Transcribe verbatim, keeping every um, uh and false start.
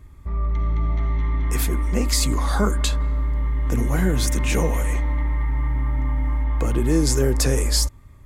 If it makes you hurt, then where's the joy? But it is their taste.